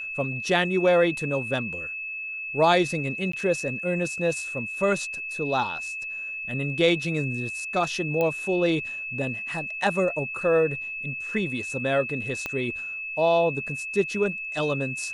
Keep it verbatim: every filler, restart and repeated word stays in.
from January to November, rising in interest and earnestness from first to last, and engaging in the discussion more fully than had ever occurred in previous American history. All the constituent elements